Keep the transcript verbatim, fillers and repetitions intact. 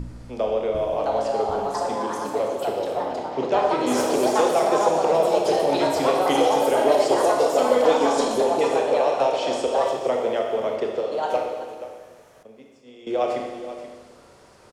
Nałory армаскировки Путяки distruse, dacă sunt proastă pe condițiile filiști, trebuia să o facă, dacă trebuie să blocheze pe radar și să facă să tragă în ea cu o rachetă. Condiții ar fi